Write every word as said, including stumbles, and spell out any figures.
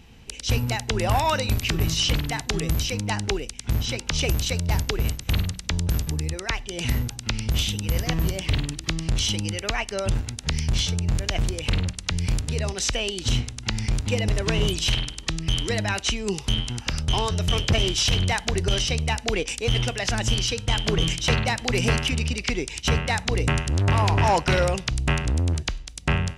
Shake that booty, all of you cuties. Shake that booty, shake that booty. Shake, shake, shake that booty. Booty to the right, yeah. Shake it to the left, yeah. Shake it to the right, girl. Shake it to the left, yeah. Get on the stage. Get them in the rage. Read about you on the front page. Shake that booty, girl. Shake that booty. In the club last night, see, shake that booty. Shake that booty. Hey, cutie, cutie, cutie. Shake that booty. Oh, oh, girl.